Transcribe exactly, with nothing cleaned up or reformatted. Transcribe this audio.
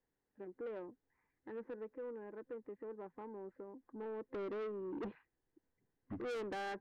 su empleo, a no ser de que uno de repente se vuelva famoso como botero y, y venda